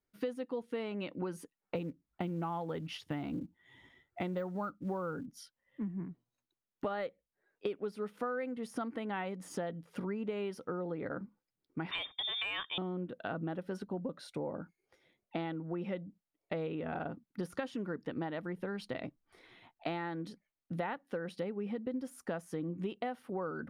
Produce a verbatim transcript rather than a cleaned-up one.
physical thing. It was a, a knowledge thing, and there weren't words. Mm-hmm. But it was referring to something I had said three days earlier. My husband owned a metaphysical bookstore, and we had a uh, discussion group that met every Thursday. And that Thursday, we had been discussing the F word,